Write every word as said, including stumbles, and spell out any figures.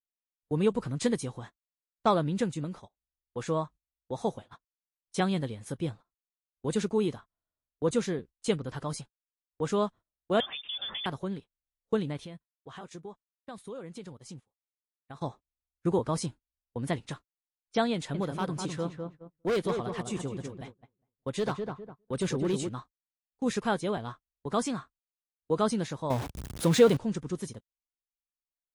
我们又不可能真的结婚。到了民政局门口，我说我后悔了。江燕的脸色变了，我就是故意的，我就是见不得他高兴。我说我要他的婚礼，婚礼那天我还要直播，让所有人见证我的幸福。然后如果我高兴，我们再领证。江燕沉默地发动汽车，我也做好了他拒绝我的准备。我知道，我就是无理取闹。故事快要结尾了，我高兴啊！我高兴的时候，总是有点控制不住自己的。